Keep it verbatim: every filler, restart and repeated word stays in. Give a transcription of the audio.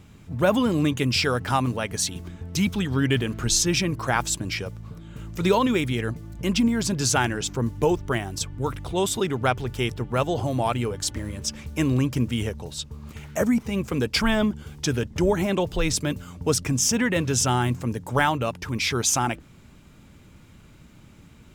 Revel and Lincoln share a common legacy, deeply rooted in precision craftsmanship. For the all-new Aviator, engineers and designers from both brands worked closely to replicate the Revel home audio experience in Lincoln vehicles. Everything from the trim to the door handle placement was considered and designed from the ground up to ensure sonic